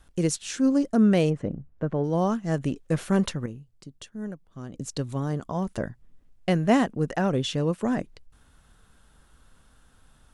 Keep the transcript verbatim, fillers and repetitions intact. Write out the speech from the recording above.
It is truly amazing that the law had the effrontery to turn upon its divine author, and that without a show of right.